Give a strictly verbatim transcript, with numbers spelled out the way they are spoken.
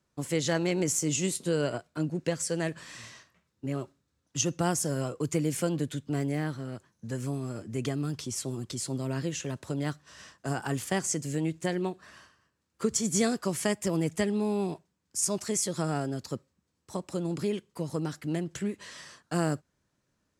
On fait jamais, mais c'est juste euh, un goût personnel. Mais on, je passe euh, au téléphone de toute manière euh, devant euh, des gamins qui sont, qui sont dans la rue. Je suis la première euh, à le faire. C'est devenu tellement quotidien qu'en fait, on est tellement centré sur euh, notre propre nombril qu'on remarque même plus euh,